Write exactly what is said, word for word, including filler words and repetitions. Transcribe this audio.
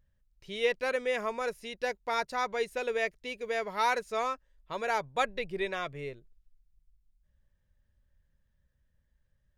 थिएटरमे हमर सीटक पाछाँ बैसल व्यक्तिक व्यवहारसँ हमरा बड्ड घृणा भेल।